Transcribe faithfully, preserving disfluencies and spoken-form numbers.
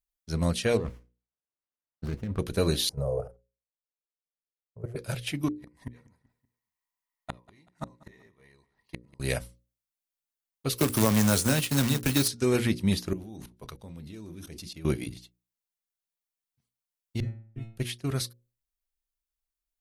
Замолчала, затем попыталась снова. «Вы же Арчи Гудвин, верно?» «А вы Алтея Вейл», — кивнул я. «Поскольку вам не назначено, мне придется доложить мистеру Вулфу, по какому делу вы хотите его видеть». «Я предпочту рассказать».